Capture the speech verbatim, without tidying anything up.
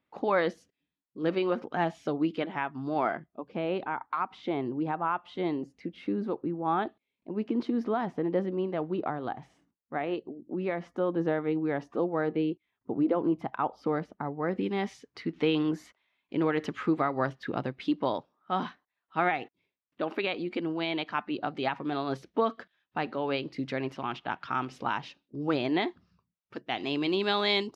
course, living with less so we can have more, okay? Our option, we have options to choose what we want, and we can choose less. And it doesn't mean that we are less, right? We are still deserving. We are still worthy, but we don't need to outsource our worthiness to things in order to prove our worth to other people. Oh, all right. Don't forget, you can win a copy of the Afro-Minimalist book by going to journey to launch dot com slash win. Put that name and email in